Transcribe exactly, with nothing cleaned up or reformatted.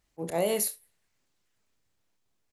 Punta de eso.